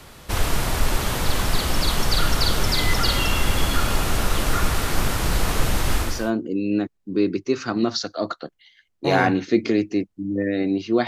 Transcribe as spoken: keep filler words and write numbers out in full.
مثلا انك ب- بتفهم نفسك اكتر. امم. يعني فكره ان إن في واحد